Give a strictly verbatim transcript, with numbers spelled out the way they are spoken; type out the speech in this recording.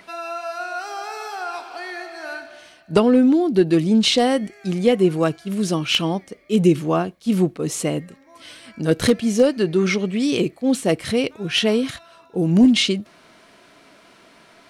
Dans le monde de l'Inchad, il y a des voix qui vous enchantent et des voix qui vous possèdent. Notre épisode d'aujourd'hui est consacré au cheikh, au Mounchid,